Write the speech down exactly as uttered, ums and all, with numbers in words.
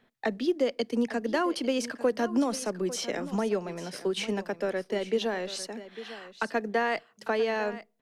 Обида — это не когда у тебя есть какое-то одно событие, в моем именно случае, на которое ты обижаешься, а когда твоя